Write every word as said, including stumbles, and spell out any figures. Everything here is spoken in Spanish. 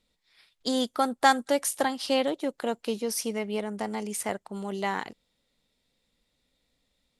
Y con tanto extranjero, yo creo que ellos sí debieron de analizar como la,